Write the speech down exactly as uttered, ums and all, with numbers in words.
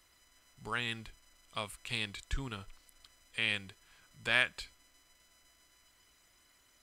brand of canned tuna, and that